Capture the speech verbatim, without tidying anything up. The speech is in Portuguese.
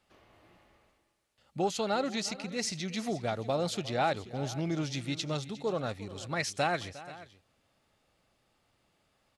Bolsonaro disse que decidiu divulgar o balanço diário com os números de vítimas do coronavírus mais tarde